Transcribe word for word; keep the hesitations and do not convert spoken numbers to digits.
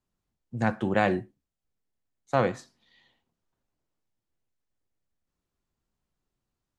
natural, ¿sabes?